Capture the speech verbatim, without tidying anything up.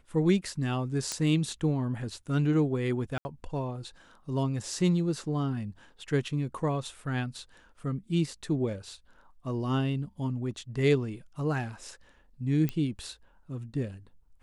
For weeks now, this same storm has thundered away without pause along a sinuous line stretching across France from east to west, a line on which daily, alas, new heaps of dead